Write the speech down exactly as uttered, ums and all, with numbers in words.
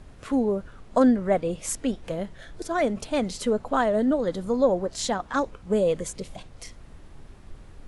poor, unready speaker, but I intend to acquire a knowledge of the law which shall outweigh this defect.